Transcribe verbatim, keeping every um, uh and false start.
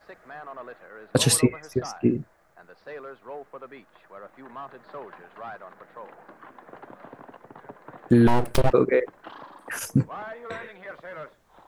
अच्छा सी सी सी and the sailors roll for the beach where a few mounted soldiers ride on patrol. Look, okay. Why are you landing here, sailors?